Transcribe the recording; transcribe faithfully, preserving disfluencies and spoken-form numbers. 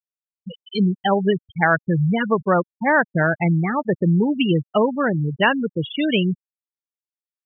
in Elvis character never broke character, and now that the movie is over and they're done with the shooting,